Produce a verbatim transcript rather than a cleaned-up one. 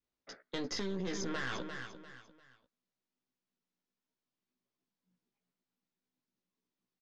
into his mouth.